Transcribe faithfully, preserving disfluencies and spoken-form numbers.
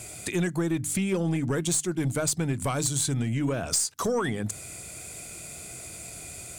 The integrated fee-only registered investment advisors in the U S, Corient,